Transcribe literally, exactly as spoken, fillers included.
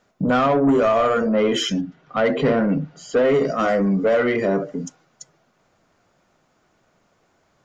Now we are a nation. I can say I'm very happy.